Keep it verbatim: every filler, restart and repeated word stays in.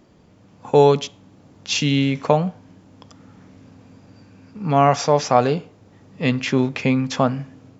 Ho Chee Kong Maarof Salleh and Chew Kheng Chuan